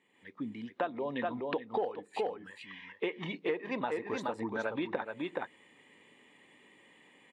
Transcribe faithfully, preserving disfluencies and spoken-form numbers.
E quindi il tallone, il tallone non toccò il fiume e, gli, e rimase e questa vulnerabilità. vulnerabilità.